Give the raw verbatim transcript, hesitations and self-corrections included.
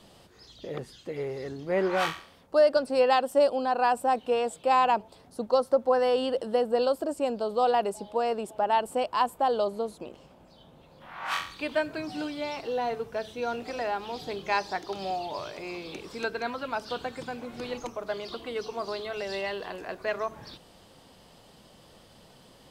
este, el belga. Puede considerarse una raza que es cara. Su costo puede ir desde los trescientos dólares y puede dispararse hasta los dos mil. ¿Qué tanto influye la educación que le damos en casa? Como eh, si lo tenemos de mascota, ¿qué tanto influye el comportamiento que yo como dueño le dé al, al, al perro?